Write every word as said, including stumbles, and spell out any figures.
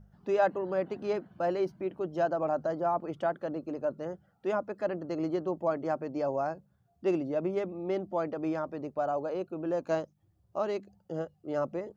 तो ये ऑटोमेटिक ये पहले स्पीड को ज़्यादा बढ़ाता है, जब आप स्टार्ट करने के लिए करते हैं। तो यहाँ पे करंट देख लीजिए, दो पॉइंट यहाँ पे दिया हुआ है, देख लीजिए। अभी ये मेन पॉइंट अभी यहाँ पे दिख पा रहा होगा, एक ब्लैक है और एक यहाँ पे